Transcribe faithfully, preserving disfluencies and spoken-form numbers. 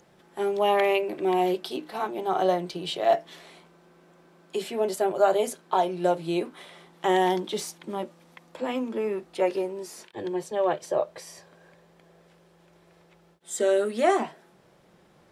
I'm wearing my Keep Calm You're Not Alone t-shirt. If you understand what that is, I love you. And just my plain blue jeggings and my snow white socks. So yeah.